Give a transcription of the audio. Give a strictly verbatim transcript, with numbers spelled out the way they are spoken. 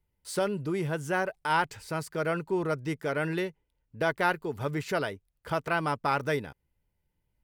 सन् दुई हजार आठ संस्करणको रद्दिकरणले डकारको भविष्यलाई खतरामा पार्दैन।